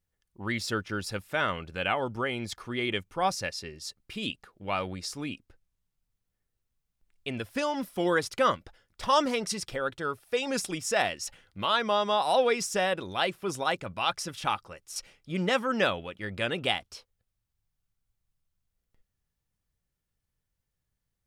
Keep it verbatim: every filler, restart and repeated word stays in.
Researchers have found that our brain's creative processes peak while we sleep. In the film Forrest Gump, Tom Hanks' character famously says, "My mama always said life was like a box of chocolates. You never know what you're gonna get."